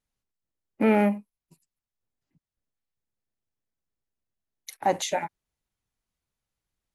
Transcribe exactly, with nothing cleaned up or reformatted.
हम्म। अच्छा।